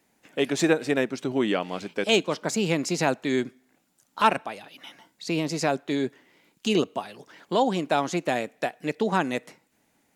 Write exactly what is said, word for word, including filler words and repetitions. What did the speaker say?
Eikö sitä, siinä ei pysty huijaamaan sitten? Ei, koska siihen sisältyy arpajainen, siihen sisältyy kilpailu. Louhinta on sitä, että ne tuhannet